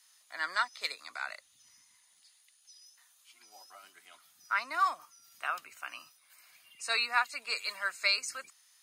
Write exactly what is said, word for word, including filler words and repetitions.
And I'm not kidding about it. She can walk right under him. I know. That would be funny. So you have to get in her face with